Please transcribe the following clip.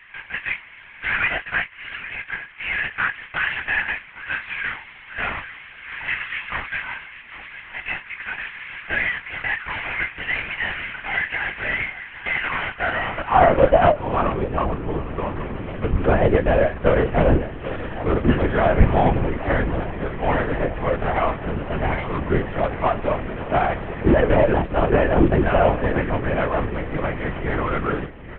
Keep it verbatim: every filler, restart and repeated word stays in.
Go ahead, you're better. Sorry, we were driving home. We turned this morning to head towards our house, and an actual group truck popped up to the side. Let me, let's not let them think so. They don't get a run with you like you're here or whatever.